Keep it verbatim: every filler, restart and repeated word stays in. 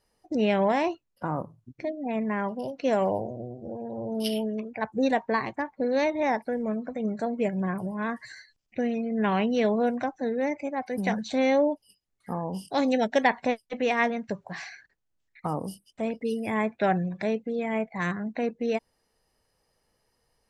nhiều ấy. Ờ. Cái ngày nào cũng kiểu lặp đi lặp lại các thứ ấy, thế là tôi muốn có tình công việc nào mà tôi nói nhiều hơn các thứ ấy, thế là tôi Ừ. chọn sale. Ờ. Ôi nhưng mà cứ đặt ca pê i liên tục à, Ờ. ca pê i tuần, ca pê i tháng, ca pê i